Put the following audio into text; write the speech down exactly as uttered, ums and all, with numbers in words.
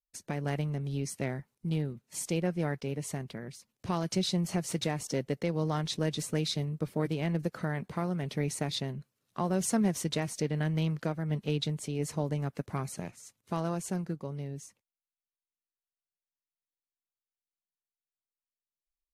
by letting them use their new state-of-the-art data centers. Politicians have suggested that they will launch legislation before the end of the current parliamentary session, although some have suggested an unnamed government agency is holding up the process. Follow us on Google News.